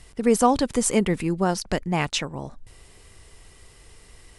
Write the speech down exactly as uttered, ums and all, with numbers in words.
The result of this interview was but natural.